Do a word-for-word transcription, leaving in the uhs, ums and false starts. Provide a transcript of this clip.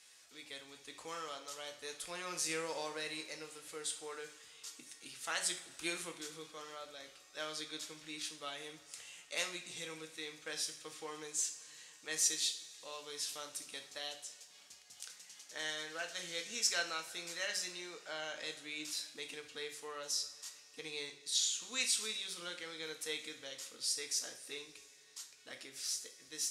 Weekend with the corner on the right there. twenty-one zero already, end of the first quarter. He, he finds a beautiful, beautiful corner out. Like, that was a good completion by him. And we hit him with the impressive performance message. Always fun to get that. And right ahead, he's got nothing. There's the new uh, Ed Reed making a play for us. Getting a sweet, sweet user look, and we're going to take it back for six, I think. Like if this